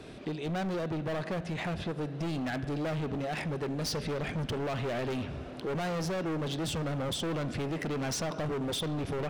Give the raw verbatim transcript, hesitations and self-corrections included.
للإمام أبي البركات حافظ الدين عبد الله بن أحمد النسفي رحمة الله عليه. وما يزال مجلسنا موصولا في ذكر ما ساقه المصنف